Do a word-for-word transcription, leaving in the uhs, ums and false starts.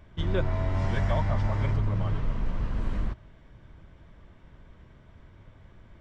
Legal, cara, pra dentro do trabalho.